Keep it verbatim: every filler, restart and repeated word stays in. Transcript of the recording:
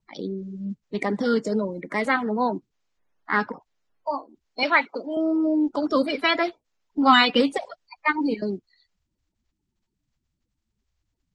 Phải về Cần Thơ cho nổi được cái răng đúng không? À cũng, cũng kế hoạch cũng cũng thú vị phết đấy. Ngoài cái chợ cái răng thì